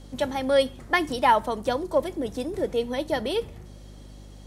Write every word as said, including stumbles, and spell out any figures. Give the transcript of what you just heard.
hai nghìn không trăm hai mươi, Ban chỉ đạo phòng chống Covid mười chín Thừa Thiên Huế cho biết,